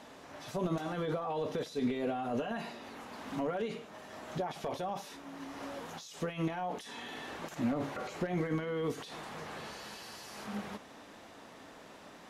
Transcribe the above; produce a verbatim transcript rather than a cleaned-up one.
So fundamentally we've got all the piston gear out of there already, dash pot off, spring out, you know, spring removed,